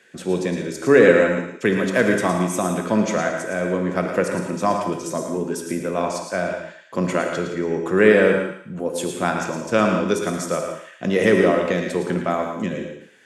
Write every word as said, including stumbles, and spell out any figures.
towards the end of his career, and pretty much every time he signed a contract, uh, when we've had a press conference afterwards, it's like, will this be the last uh, contract of your career? What's your plans long term? All this kind of stuff. And yet here we are again talking about, you know,